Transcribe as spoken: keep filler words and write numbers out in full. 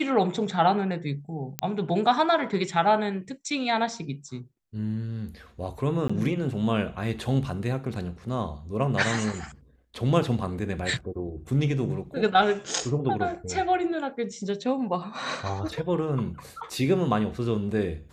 를 엄청 잘하는 애도 있고 아무튼 뭔가 하나를 되게 잘하는 특징이 하나씩 있지. 음, 와, 그러면 우리는 정말 아예 정반대 학교를 다녔구나. 너랑 나랑은 정말 정반대네, 말 그대로. 분위기도 그렇고, 그러니까 나는 구성도 그렇고. 체벌 있는 학교 진짜 처음 봐. 아, 체벌은 지금은 많이 없어졌는데,